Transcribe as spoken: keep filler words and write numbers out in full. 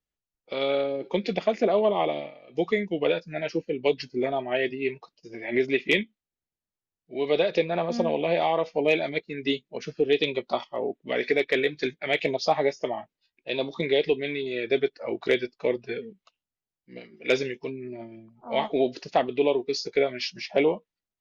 آه كنت دخلت الاول على بوكينج، وبدات ان انا اشوف البادجت اللي انا معايا دي ممكن تتحجز لي فين. وبدات ان انا مثلا امم. والله اعرف والله الاماكن دي واشوف الريتنج بتاعها، وبعد كده كلمت الاماكن نفسها حجزت معاها. لان بوكينج هيطلب مني ديبت او كريدت كارد، م- لازم يكون آه، اه. وبتدفع بالدولار وقصه كده مش مش حلوه.